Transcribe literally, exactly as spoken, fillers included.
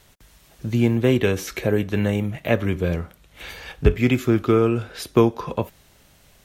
The invaders carried the name everywhere. The beautiful girl spoke of